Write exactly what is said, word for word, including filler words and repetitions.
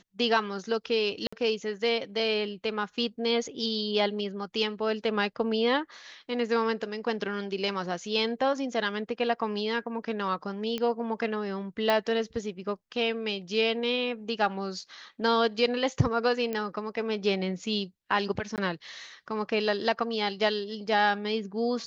digamos, lo que, lo que dices de, del tema fitness y al mismo tiempo el tema de comida, en este momento me encuentro en un dilema. O sea, siento sinceramente que la comida como que no va conmigo, como que no veo un plato en específico que me llene, digamos, no llene el estómago, sino como que me llene en sí algo personal. Como que la, la comida ya, ya me disgusta